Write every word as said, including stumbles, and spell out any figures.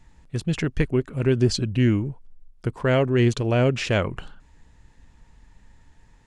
As Mister Pickwick uttered this adieu, the crowd raised a loud shout.